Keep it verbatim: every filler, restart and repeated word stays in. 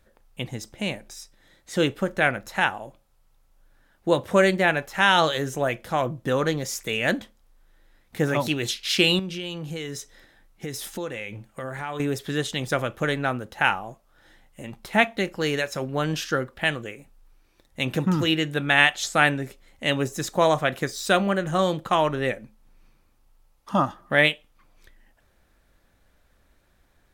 in his pants. So he put down a towel. Well, putting down a towel is like called building a stand. Because like oh. he was changing his his footing or how he was positioning himself by putting down the towel. And technically that's a one-stroke penalty. And completed hmm. the match, signed the, and was disqualified because someone at home called it in. Huh. Right?